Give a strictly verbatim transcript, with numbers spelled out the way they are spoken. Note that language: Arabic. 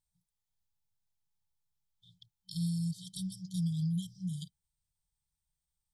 فكمان كانوا عاملين